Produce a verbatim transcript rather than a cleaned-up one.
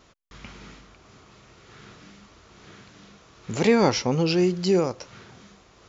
врешь он уже идет